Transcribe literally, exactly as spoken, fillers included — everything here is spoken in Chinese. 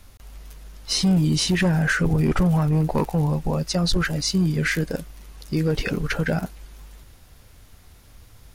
新沂西站是位于中华民国共和国江苏省新沂市的一个铁路车站。